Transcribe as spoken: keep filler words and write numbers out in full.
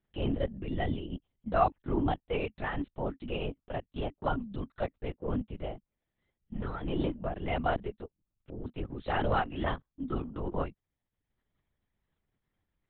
ಕೇಂದ್ರದ ಬಿಲ್ಲಲ್ಲಿ ಡಾಕ್ಟ್ರು ಮತ್ತೆ ಟ್ರಾನ್ಸ್ಪೋರ್ಟ್ಗೆ ಪ್ರತ್ಯೇಕವಾಗಿ ದುಡ್ಡು ಕಟ್ಟಬೇಕು ಅಂತಿದೆ. ನಾನಿಲ್ಲಿಗೆ ಬರಲೇಬಾರ್ದಿತ್ತು. ಪೂರ್ತಿ ಹುಷಾರು ಆಗಿಲ್ಲ, ದುಡ್ಡು ಹೋಯ್ತು.